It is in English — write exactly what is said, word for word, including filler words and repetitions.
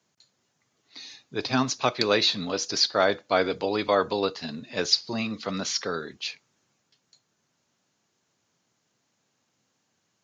The town's population was described by the Bolivar Bulletin as fleeing from the scourge.